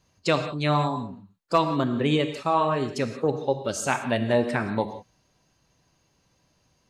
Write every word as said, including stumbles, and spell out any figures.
cho nhom con mình ria thôi trong phút hộp và sạc đèn nơi khẳng mục